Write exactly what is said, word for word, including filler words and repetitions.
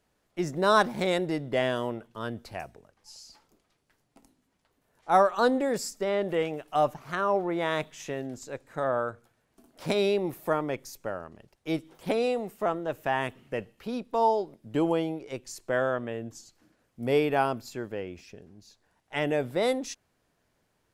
is not handed down on tablets. Our understanding of how reactions occur came from experiment. It came from the fact that people doing experiments made observations, and eventually